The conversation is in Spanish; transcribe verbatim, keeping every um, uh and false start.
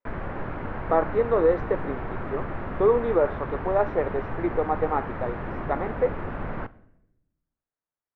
Partiendo de este principio, todo universo que pueda ser descrito matemática y físicamente